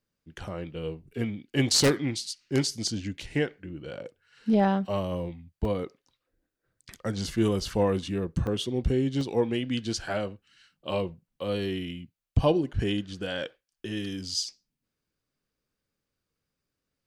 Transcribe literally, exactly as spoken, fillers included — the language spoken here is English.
kind of, in, in certain instances, you can't do that. Yeah. Um, but I just feel as far as your personal pages, or maybe just have a, a public page that is